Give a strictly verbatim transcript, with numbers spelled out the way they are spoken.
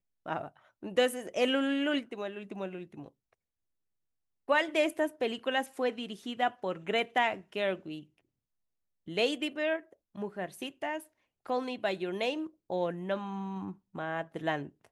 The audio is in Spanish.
Va, va. Entonces, el, ul- último, el último, el último. ¿Cuál de estas películas fue dirigida por Greta Gerwig? Lady Bird, Mujercitas, Call Me by Your Name o Nomadland.